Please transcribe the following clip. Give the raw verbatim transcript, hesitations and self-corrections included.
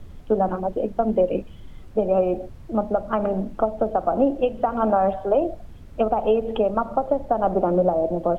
तुलनामा चाहिँ एकदम धेरै धेरै मतलब आई मिन कस्तो छ भने एकजना नर्सले एउटा एज केयरमा पचास जना बिरामीलाई हेर्नुपर्छ